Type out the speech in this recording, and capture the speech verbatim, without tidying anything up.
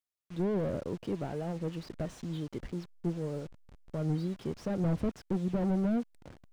de euh, ok bah là en fait je sais pas si j'ai été prise pour, euh, pour la musique et tout ça, mais en fait au bout d'un moment